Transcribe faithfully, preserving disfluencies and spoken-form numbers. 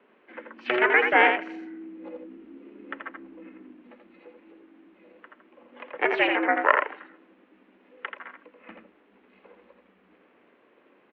Street number six. And street number five.